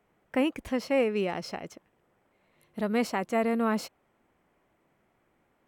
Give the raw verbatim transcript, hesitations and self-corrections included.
કંઈક થશે એવી આશા છે. રમેશ આચાર્યનો આશા